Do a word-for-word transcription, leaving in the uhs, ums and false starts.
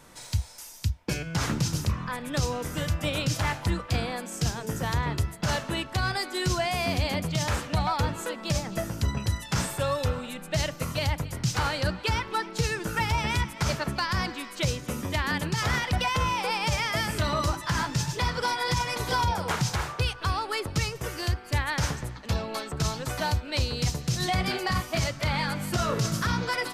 I know good things have to end sometime, but we're gonna do it just once again. So you'd better forget, or you'll get what you regret if I find you chasing dynamite again. So I'm never gonna let him go. He always brings the good times, and no one's gonna stop me letting my head down. So I'm gonna